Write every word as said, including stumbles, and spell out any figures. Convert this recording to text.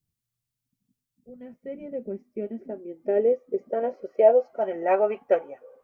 Una serie de cuestiones ambientales están asociados con el lago Victoria.